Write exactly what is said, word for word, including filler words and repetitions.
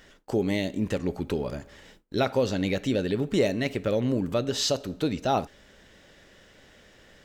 come interlocutore. La cosa negativa delle V P N è che però Mullvad sa tutto di Tav.